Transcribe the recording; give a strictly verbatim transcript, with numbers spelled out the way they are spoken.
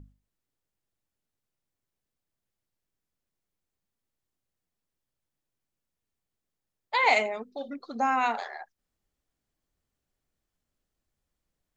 É, o público da.